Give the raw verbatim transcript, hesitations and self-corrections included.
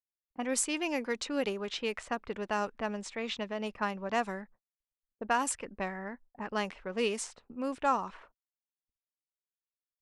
and receiving a gratuity which he accepted without demonstration of any kind whatever, the basket-bearer, at length released, moved off.